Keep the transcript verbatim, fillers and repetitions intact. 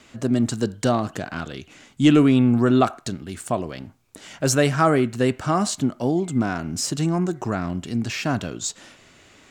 them into the darker alley, Yilloween reluctantly following. As they hurried, they passed an old man sitting on the ground in the shadows.